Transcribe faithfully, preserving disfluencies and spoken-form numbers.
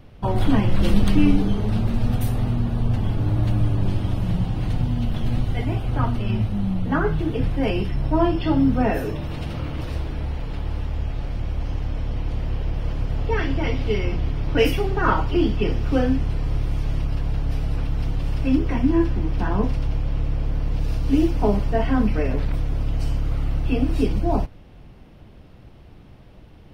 好泥景村。The next stop is Larkin Estate, Hoi Chong Road. 下一站是葵涌道丽景村。請緊握扶手。Please hold the handrail. 請緊握。